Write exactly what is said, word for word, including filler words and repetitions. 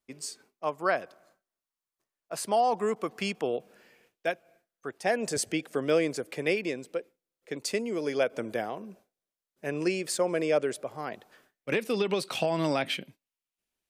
shades of red. A small group of people that pretend to speak for millions of Canadians, but continually let them down and leave so many others behind. But if the Liberals call an election